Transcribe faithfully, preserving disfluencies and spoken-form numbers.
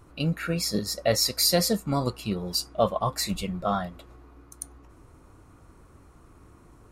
increases as successive molecules of oxygen bind.